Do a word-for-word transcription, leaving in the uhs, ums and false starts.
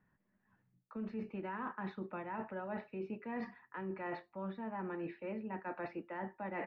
Consistirà a superar proves físiques en què es posa de manifest la capacitat per a